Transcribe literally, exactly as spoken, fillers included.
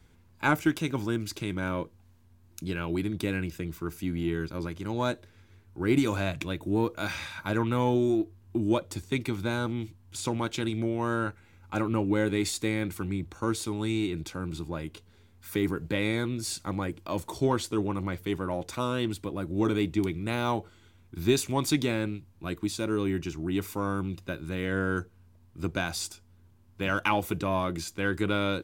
After King of Limbs came out, you know, we didn't get anything for a few years. I was like, you know what? Radiohead, like, what? Uh, I don't know what to think of them so much anymore. I don't know where they stand for me personally in terms of, like, favorite bands. I'm like, of course they're one of my favorite all times, but, like, what are they doing now? This, once again, like we said earlier, just reaffirmed that they're the best. They're alpha dogs. They're gonna